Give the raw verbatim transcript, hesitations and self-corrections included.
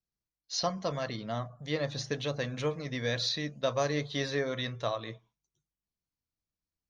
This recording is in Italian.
Santa Marina viene festeggiata in giorni diversi da varie chiese orientali.